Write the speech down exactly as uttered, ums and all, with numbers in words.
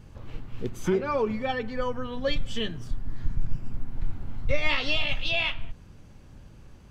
It's I know, you gotta get over the leap shins. Yeah, yeah, yeah.